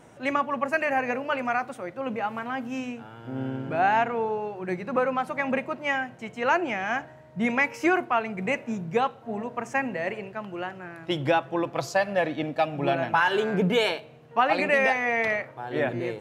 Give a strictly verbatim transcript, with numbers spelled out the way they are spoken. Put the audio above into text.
lima puluh persen dari harga rumah lima ratus, oh itu lebih aman lagi. Hmm. Baru, udah gitu baru masuk yang berikutnya. Cicilannya di Maxsure paling gede tiga puluh persen dari income bulanan. tiga puluh persen dari income bulanan. Paling gede. Paling, paling gede. Paling ya. gede.